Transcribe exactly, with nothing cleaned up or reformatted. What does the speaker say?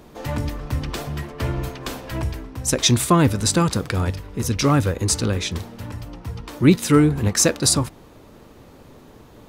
Section five of the Startup Guide is a driver installation. Read through and accept the software